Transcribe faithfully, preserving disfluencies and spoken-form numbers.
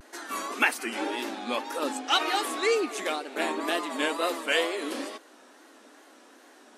Master, you in luck, cause up your sleeves you got a brand of magic never fails.